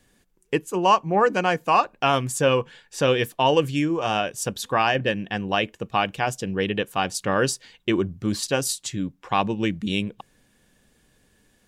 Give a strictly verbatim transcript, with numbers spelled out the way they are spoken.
It's a lot more than I thought. Um, so so if all of you uh, subscribed and, and liked the podcast and rated it five stars, it would boost us to probably being